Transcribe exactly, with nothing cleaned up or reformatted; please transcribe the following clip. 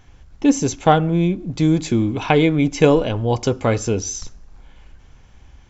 This is primarily due to higher retail and water prices